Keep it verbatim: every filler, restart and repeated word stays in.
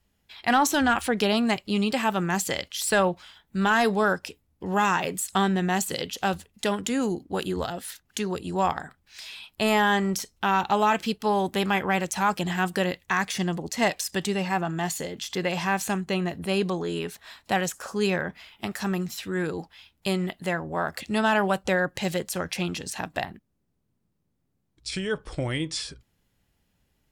And also not forgetting that you need to have a message. So my work rides on the message of don't do what you love, do what you are. And uh, a lot of people, they might write a talk and have good actionable tips, but do they have a message? Do they have something that they believe that is clear and coming through in their work, no matter what their pivots or changes have been? To your point,